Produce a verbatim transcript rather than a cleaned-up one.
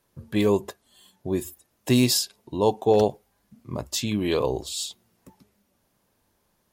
built with these local materials.